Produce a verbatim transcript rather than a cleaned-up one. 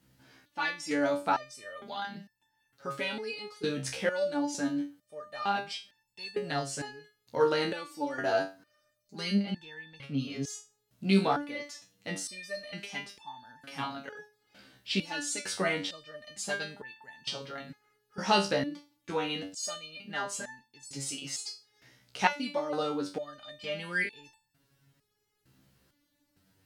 five zero five zero one. Her family includes Carol Nelson, Fort Dodge, David Nelson, Orlando, Florida, Lynn and Gary McNeese, Newmarket, and Susan and Kent Palmer, Callender. She has six grandchildren and seven great-grandchildren. Her husband, Dwayne Sonny Nelson, is deceased. Kathy Barlow was born on January eighth,